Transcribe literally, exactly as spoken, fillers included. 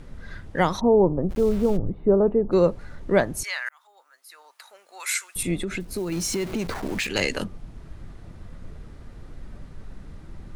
然后我们就用学了这个软件，然后我们就通过数据就是做一些地图之类的。